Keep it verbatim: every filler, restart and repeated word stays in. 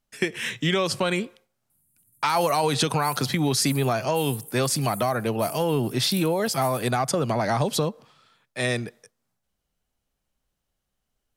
You know what's funny? I would always joke around because people will see me like, oh, they'll see my daughter. They'll be like, oh, is she yours? I'll, and I'll tell them, I'm like, I hope so. And